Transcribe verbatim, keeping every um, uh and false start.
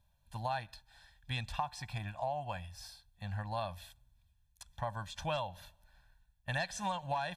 Delight, be intoxicated always in her love. Proverbs twelve. An excellent wife